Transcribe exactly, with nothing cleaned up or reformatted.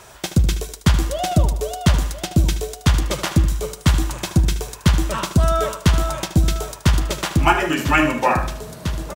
My name is Raymond Barnes.